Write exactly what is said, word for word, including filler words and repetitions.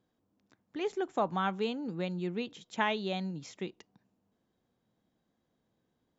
please look for Marvin when you reach Chay Yan Street